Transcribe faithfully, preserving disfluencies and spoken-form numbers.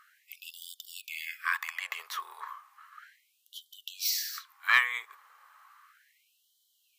had the leading to, to do this very